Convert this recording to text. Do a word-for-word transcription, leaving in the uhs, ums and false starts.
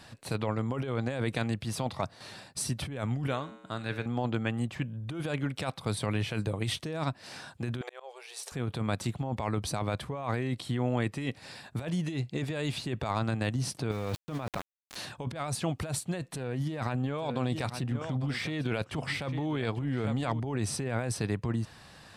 dans le Moléonnais avec un épicentre situé à Moulins, un événement de magnitude deux virgule quatre sur l'échelle de Richter, des données enregistrées automatiquement par l'Observatoire et qui ont été validées et vérifiées par un analyste ce matin. Opération Place Nette hier à Niort, dans les quartiers du Clou-Boucher, de la Tour Chabot et rue Mirbeau, les C R S et les policiers